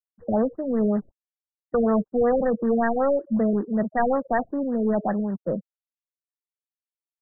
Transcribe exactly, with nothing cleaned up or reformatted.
Estados Unidos, pero fue retirado del mercado casi inmediatamente.